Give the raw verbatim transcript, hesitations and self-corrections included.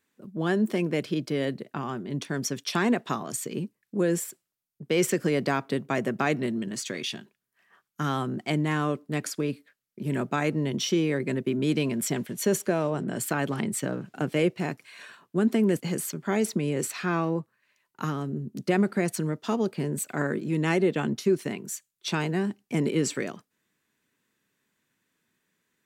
One thing that he did um, in terms of China policy was basically adopted by the Biden administration. Um, and now next week, you know, Biden and Xi are going to be meeting in San Francisco on the sidelines of, of APEC. One thing that has surprised me is how um, Democrats and Republicans are united on two things, China and Israel.